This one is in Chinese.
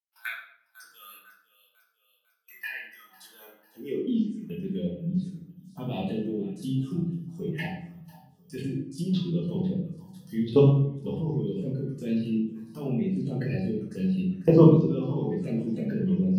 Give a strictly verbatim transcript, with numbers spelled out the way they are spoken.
给他一个我觉得很有意思的这个名词，他把它叫做基础回探，就是基础的部分。比如说，我后悔我上课不专心，那我每次上课还是不专心，但是我每次都后悔上次上课没关系。